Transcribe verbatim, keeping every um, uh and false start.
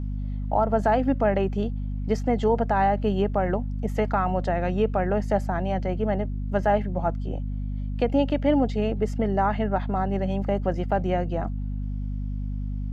और वज़ाइफ भी पढ़ रही थी, जिसने जो बताया कि ये पढ़ लो इससे काम हो जाएगा, ये पढ़ लो इससे आसानी आ जाएगी, मैंने वज़ाइफ भी बहुत किए। कहती हैं कि फिर मुझे बिस्मिल्लाहिर्रहमानिर्रहीम का एक वजीफ़ा दिया गया